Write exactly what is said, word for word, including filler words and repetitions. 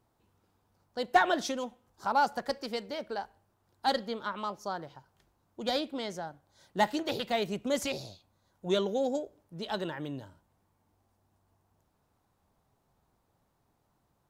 طيب تعمل شنو؟ خلاص تكتف يديك؟ لا، أردم أعمال صالحة وجايك ميزان. لكن دي حكاية يتمسح ويلغوه دي أقنع منها.